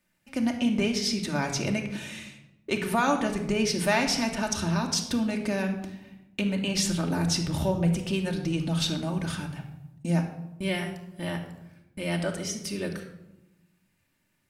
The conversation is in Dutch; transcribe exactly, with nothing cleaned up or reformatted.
In deze situatie. En ik, ik wou dat ik deze wijsheid had gehad toen ik uh, in mijn eerste relatie begon met die kinderen die het nog zo nodig hadden. Ja, ja, ja. ja dat is natuurlijk